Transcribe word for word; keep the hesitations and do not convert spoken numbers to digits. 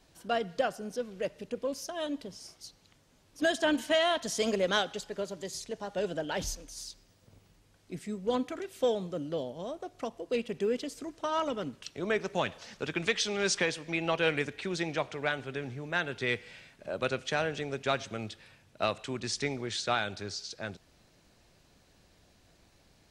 by dozens of reputable scientists. It's most unfair to single him out just because of this slip-up over the license. If you want to reform the law, the proper way to do it is through Parliament. You make the point that a conviction in this case would mean not only the accusing Doctor Ranford of inhumanity, uh, but of challenging the judgment of two distinguished scientists and